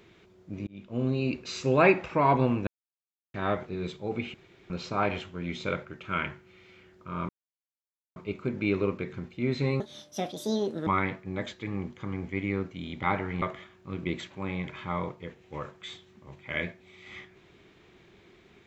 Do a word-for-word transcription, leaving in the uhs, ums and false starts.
The only slight problem that I have is over here on the side is where you set up your time. Um, it could be a little bit confusing. So if you see my next incoming video, the battery up, I'll be explaining how it works. Okay.